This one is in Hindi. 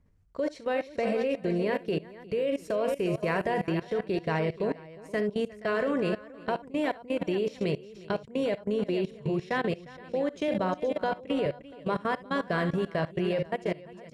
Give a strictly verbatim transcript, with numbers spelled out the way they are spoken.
कुछ वर्ष पहले दुनिया के डेढ़ सौ से ज्यादा देशों के गायकों, संगीतकारों ने अपने अपने देश में अपनी अपनी वेशभूषा में पूज्य बापू का प्रिय, महात्मा गांधी का प्रिय भजन